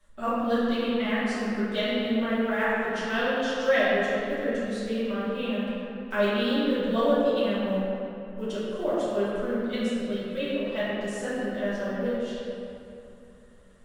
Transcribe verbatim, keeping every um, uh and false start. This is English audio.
Uplifting an axe and forgetting in my wrath the childish dread which had hitherto stayed my hand, I aimed a blow at the animal, which of course would have proved instantly fatal had it descended as I wished.